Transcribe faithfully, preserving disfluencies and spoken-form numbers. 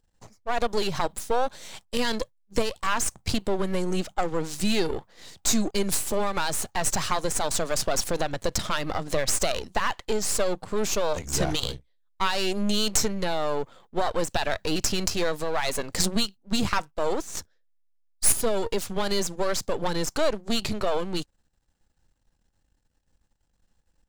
incredibly helpful. And they ask people when they leave a review to inform us as to how the cell service was for them at the time of their stay. That is so crucial exactly. to me. I need to know what was better, A T and T or Verizon, because we, we have both. So if one is worse but one is good, we can go and we